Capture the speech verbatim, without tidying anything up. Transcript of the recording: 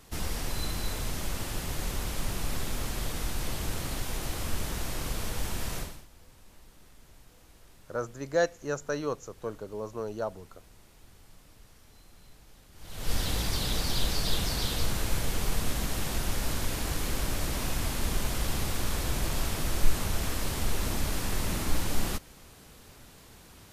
Раздвигать и остается только глазное яблоко.